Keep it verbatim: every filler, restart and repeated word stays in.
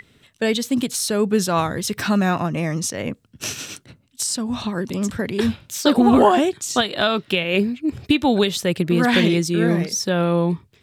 But I just think it's so bizarre to come out on air and say, it's so hard being pretty. It's like, hard. What? Like, okay. People wish they could be as right, pretty as you. Right. So